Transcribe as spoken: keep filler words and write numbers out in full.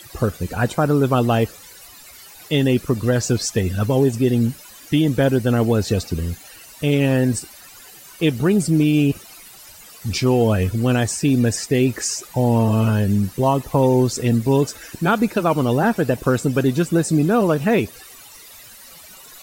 perfect. I try to live my life in a progressive state. I'm always getting, being better than I was yesterday. And it brings me joy when I see mistakes on blog posts and books, not because I want to laugh at that person, but it just lets me know, like, hey,